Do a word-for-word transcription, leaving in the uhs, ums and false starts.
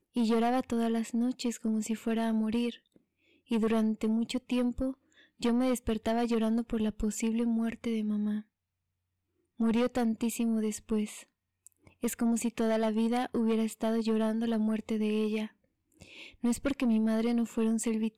y lloraba todas las noches como si fuera a morir, y durante mucho tiempo yo me despertaba llorando por la posible muerte de mamá. Murió tantísimo después. Es como si toda la vida hubiera estado llorando la muerte de ella. No es porque mi madre no fuera un ser